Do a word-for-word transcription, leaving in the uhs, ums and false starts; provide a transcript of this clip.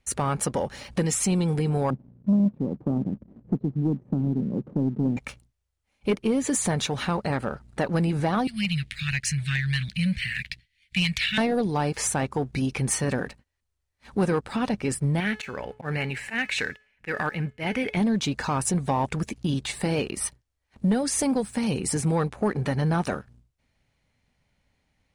responsible than a seemingly more natural product, such as wood siding or clay brick. It is essential, however, that when evaluating a product's environmental impact, the entire life cycle be considered. Whether a product is natural or manufactured, there are embedded energy costs involved with each phase. No single phase is more important than another.